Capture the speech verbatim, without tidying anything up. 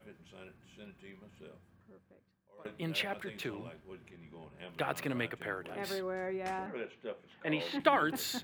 and send it, send it to you myself. Perfect. In chapter two, like, what, can you go on God's going to make a paradise. Everywhere, yeah. That stuff is and he starts